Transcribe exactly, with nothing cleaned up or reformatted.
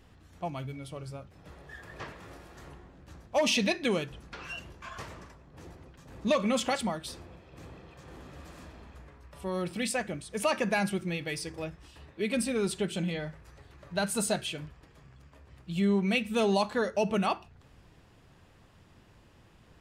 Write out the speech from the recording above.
Oh my goodness, what is that? Oh, she did do it! Look, no scratch marks. For three seconds. It's like a Dance With Me, basically. You can see the description here. That's deception. You make the locker open up.